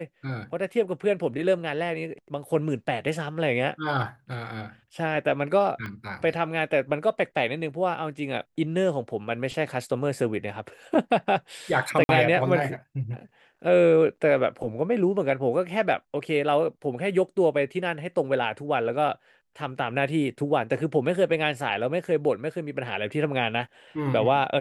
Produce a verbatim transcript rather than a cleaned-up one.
อ่เพราะาถ้าเทียบกับเพื่อนผมที่เริ่มงานแรกนี้บางคนหมื่นแปดได้ซ้ำอะไรอย่างเงี้ยอ่าอ่าอ่าใช่แต่มันก็ต่างต่างไปทำงานแต่มันก็แปลกๆนิดนึงเพราะว่าเอาจริงอ่ะอินเนอร์ของผมมันไม่ใช่ customer service นะครับ อยาก แต่ทำอะไรงานเนี้ยมันคือ อะตอนแรกอะเออแต่แบบผมก็ไม่รู้เหมือนกันผมก็แค่แบบโอเคเราผมแค่ยกตัวไปที่นั่นให้ตรงเวลาทุกวันแล้วก็ทำตามหน้าที่ทุกวันแต่คือผมไม่เคยไปงานสายแล้วไม่เคยบ่นไม่เคยมีปัญหาอะไรที่ทำงานนะอืมอืมแบบว่าเออ